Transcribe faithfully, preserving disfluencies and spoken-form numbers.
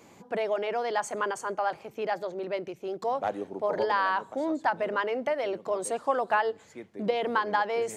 Pregonero de la Semana Santa de Algeciras dos mil veinticinco por la Junta Permanente del Consejo Local de Hermandades